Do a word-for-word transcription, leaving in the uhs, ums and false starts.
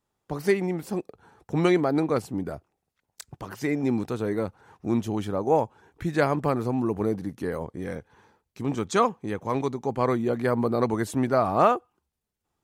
박세희님 성, 본명이 맞는 것 같습니다. 박세희님부터 저희가 운 좋으시라고 피자 한 판을 선물로 보내드릴게요. 예, 기분 좋죠? 예, 광고 듣고 바로 이야기 한번 나눠보겠습니다.